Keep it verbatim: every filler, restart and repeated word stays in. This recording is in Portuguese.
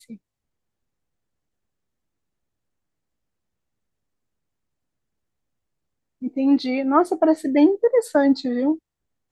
Sim. Entendi. Nossa, parece bem interessante, viu?